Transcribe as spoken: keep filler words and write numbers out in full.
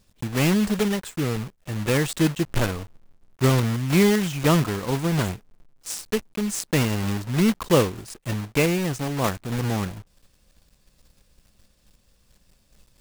He ran into the next room, and there stood Geppetto, grown years younger overnight, spick and span in his new clothes, and gay as a lark in the morning.